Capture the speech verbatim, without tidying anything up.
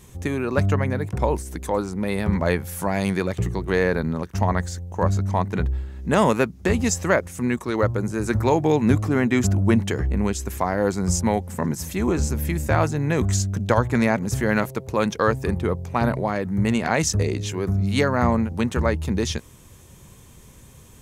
to an electromagnetic pulse that causes mayhem by frying the electrical grid and electronics across a continent. No, the biggest threat from nuclear weapons is a global nuclear-induced winter in which the fires and smoke from as few as a few thousand nukes could darken the atmosphere enough to plunge Earth into a planet-wide mini ice age with year-round winter-like conditions.